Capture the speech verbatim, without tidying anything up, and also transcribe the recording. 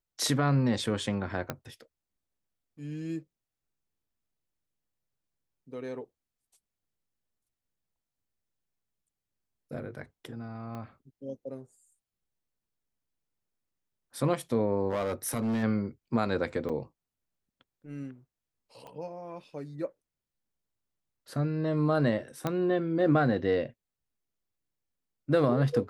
一番ね、昇進が早かった人。えー、誰やろ？誰だっけな。わからん。その人はさんねんまえだけど、うん。はあ、早っ。さんねんまえ、さんねんめまえで、でもあの人